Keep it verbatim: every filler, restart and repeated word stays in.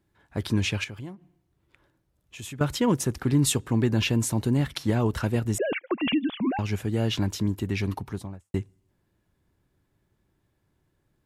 à qui ne cherche rien. Je suis parti en haut de cette colline surplombée d'un chêne centenaire qui a, au travers des larges feuillages, l'intimité des jeunes couples enlacés.